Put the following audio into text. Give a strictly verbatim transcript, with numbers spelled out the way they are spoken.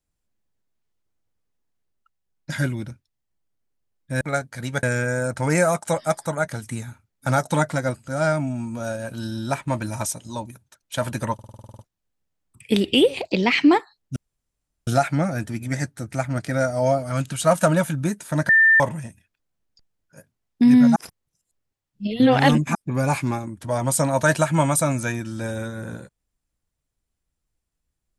حلو ده. أكلة غريبة. آه، طب ايه اكتر اكتر اكلتيها؟ انا اكتر اكلة اكلتها م- آه، اللحمة بالعسل الابيض. مش عارف انت جربتها؟ الايه؟ اللحمه؟ اللحمة انت بتجيبي حتة لحمة كده، او, أو انت مش عارف تعمليها في البيت، فانا كان بره يعني. بيبقى امم. لحمة. حلو قوي. بيبقى لحمة بتبقى مثلا قطعة لحمة مثلا زي ال